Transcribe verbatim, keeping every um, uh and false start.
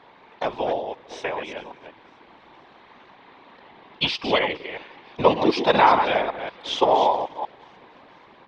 Avó Célia. Isto é, não custa nada, só